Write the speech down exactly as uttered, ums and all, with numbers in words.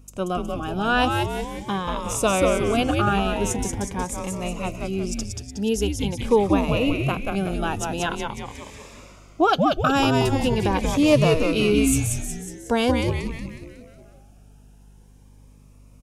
the love of my life. Uh, so when I listen to podcasts and they have used music in a cool way, that really lights me up. What I'm talking about here, though, is branding.